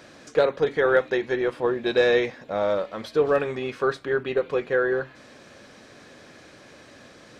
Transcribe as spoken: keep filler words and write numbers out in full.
Got a plate carrier update video for you today. Uh, I'm still running the First Beer beat up plate carrier.